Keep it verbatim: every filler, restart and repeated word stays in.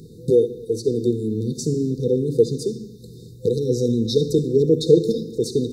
that is going to give you maximum pedaling efficiency. It has an injected rubber toe cap that's going to